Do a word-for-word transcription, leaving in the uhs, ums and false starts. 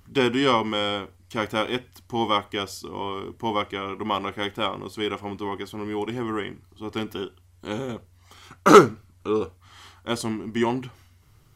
det du gör med karaktär ett påverkas och påverkar de andra karaktärerna och så vidare fram och tillbaka som de gjorde i Heavy Rain. Så att det inte äh, äh, är som Beyond.